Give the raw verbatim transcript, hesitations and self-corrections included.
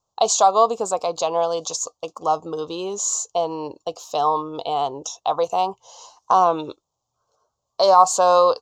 I struggle because, like, I generally just, like, love movies and, like, film and everything. Um, I also